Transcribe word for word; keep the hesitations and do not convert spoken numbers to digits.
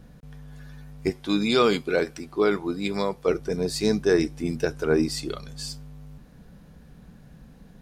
Estudió y practicó el budismo perteneciente a distintas tradiciones.